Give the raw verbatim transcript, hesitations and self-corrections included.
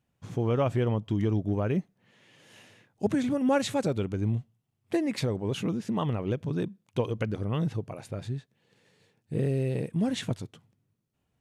Φοβερό αφιέρωμα του Γιώργου Κουβάρη. Ο οποίος λοιπόν μου άρεσε η φάτσα του, ρε παιδί μου. Δεν ήξερα εγώ ποδόσφαιρο, δεν θυμάμαι να βλέπω. Δεν, το, πέντε χρονών, δεν έχω παραστάσεις. Ε, μου άρεσε η φάτσα του.